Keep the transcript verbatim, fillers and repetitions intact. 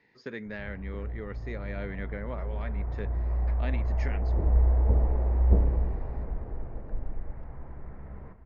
sitting there and you're you're a C I O and you're going, right, well, I need to I need to transform.